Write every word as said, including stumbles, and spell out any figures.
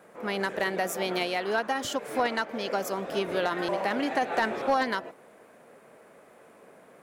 Mai nap rendezvényei, előadások folynak, még azon kívül, amit említettem. Holnap